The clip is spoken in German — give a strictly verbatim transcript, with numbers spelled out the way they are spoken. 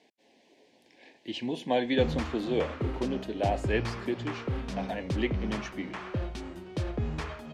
Ich muss mal wieder zum Friseur, bekundete Lars selbstkritisch nach einem Blick in den Spiegel.